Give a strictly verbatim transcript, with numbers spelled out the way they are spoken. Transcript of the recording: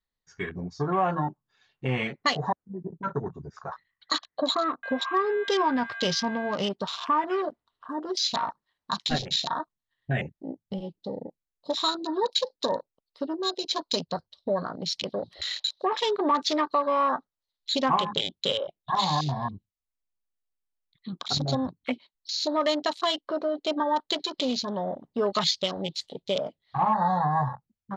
ですけれども、それはあの、ええ、はい。湖畔でたってことですか？あ、湖畔湖畔ではなくて、その、えっと、春春車、秋はい。車、はい。ん、えっと、湖畔のもうちょっと、車でちょっと行った方なんですけど、そこら辺が街中が開けああ、ていてああああああ。なんかあのそこのえ、そのレンタサイクルで回ってる時にその洋菓子店を見つけてああああああ。